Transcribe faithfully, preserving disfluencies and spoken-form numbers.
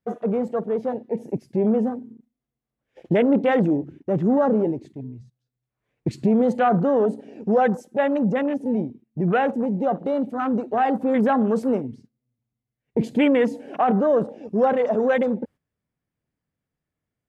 against oppression, it's extremism. Let me tell you that who are real extremists? Extremists are those who are spending generously the wealth which they obtain from the oil fields of Muslims. Extremists are those who are who had